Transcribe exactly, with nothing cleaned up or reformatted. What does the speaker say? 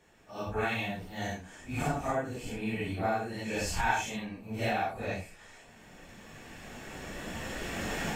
a brand and become part of the community rather than just cash in and get out quick.